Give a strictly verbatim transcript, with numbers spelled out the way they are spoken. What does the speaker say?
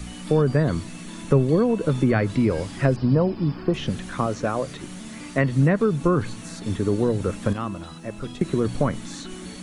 For them, the world of the ideal has no efficient causality, and never bursts into the world of phenomena at particular points,